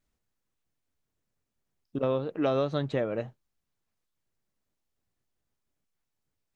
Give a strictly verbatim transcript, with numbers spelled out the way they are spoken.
Los, los dos son chéveres.